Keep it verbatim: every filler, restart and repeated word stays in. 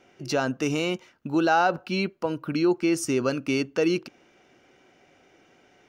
जानते हैं गुलाब की पंखुड़ियों के सेवन के तरीके।